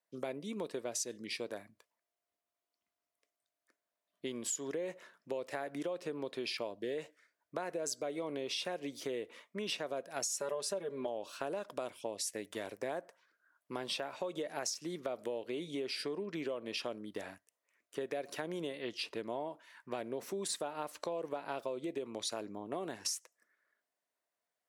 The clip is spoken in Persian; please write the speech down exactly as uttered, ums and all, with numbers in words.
بندی متوسل می شدند. این سوره با تعبیرات متشابه بعد از بیان شری که می شود از سراسر ما خلق برخاسته گردد، منشأهای اصلی و واقعی شروری را نشان می دهد که در کمین اجتماع و نفوس و افکار و عقاید مسلمانان است.